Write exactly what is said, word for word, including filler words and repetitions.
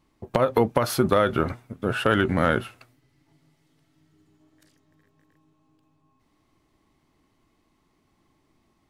Opa opacidade, ó. Vou deixar ele mais.